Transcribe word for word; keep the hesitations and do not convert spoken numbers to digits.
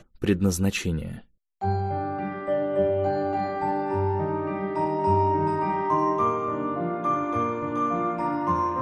Предназначение.